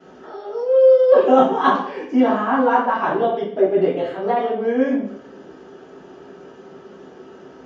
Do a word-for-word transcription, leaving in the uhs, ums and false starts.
ที่ร้านร้านอาหารที่เราไปไปไปเดทกันครั้งแรกเลยมึง